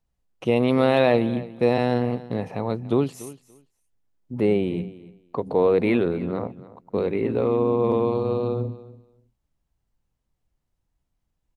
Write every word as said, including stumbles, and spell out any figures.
¿Qué animal habita en las aguas dulces? De cocodrilos, ¿no? Cocodrilos.